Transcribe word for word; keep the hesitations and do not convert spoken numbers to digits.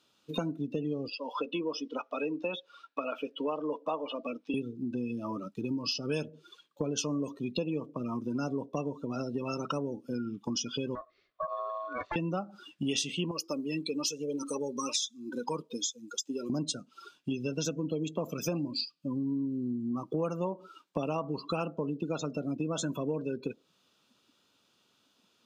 criterios objetivos y transparentes para efectuar los pagos a partir de ahora. Queremos saber cuáles son los criterios para ordenar los pagos que va a llevar a cabo el consejero de Hacienda y exigimos también que no se lleven a cabo más recortes en Castilla-La Mancha. Y desde ese punto de vista ofrecemos un acuerdo para buscar políticas alternativas en favor del crecimiento